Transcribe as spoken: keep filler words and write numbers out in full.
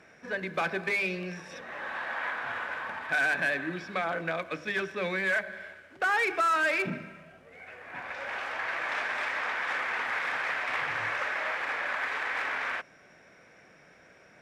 And the butter beans. You smart enough. I'll see you somewhere. Bye-bye.